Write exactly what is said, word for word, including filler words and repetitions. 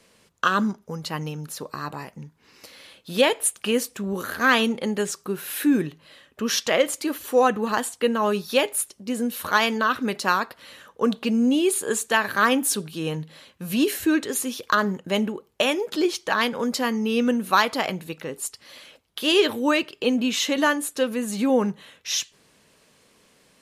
am Unternehmen zu arbeiten. Jetzt gehst du rein in das Gefühl. Du stellst dir vor, du hast genau jetzt diesen freien Nachmittag und genieß es, da reinzugehen. Wie fühlt es sich an, wenn du endlich dein Unternehmen weiterentwickelst? Geh ruhig in die schillerndste Vision.